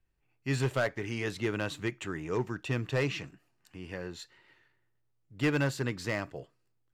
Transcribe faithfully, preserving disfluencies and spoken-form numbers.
is the fact that He has given us victory over temptation. He has given us an example